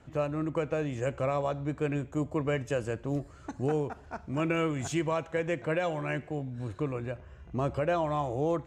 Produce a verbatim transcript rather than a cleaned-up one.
कानून कहता है खराब आदमी के ऊपर बैठ जा तू वो मन इसी बात कह दे खड़ा होना है को मुश्किल हो जा मैं खड़ा होना हो